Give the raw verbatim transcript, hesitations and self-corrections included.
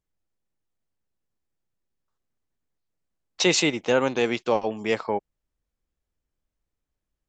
Sí, sí, literalmente he visto a un viejo.